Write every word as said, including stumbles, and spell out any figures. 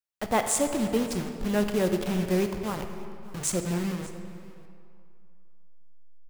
At that second beating, Pinocchio became very quiet and said no more.